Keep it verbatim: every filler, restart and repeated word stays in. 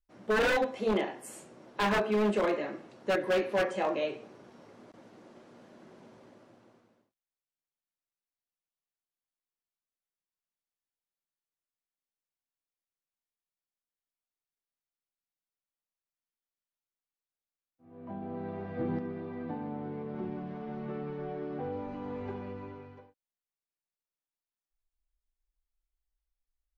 Boiled peanuts. I hope you enjoy them. They're great for a tailgate.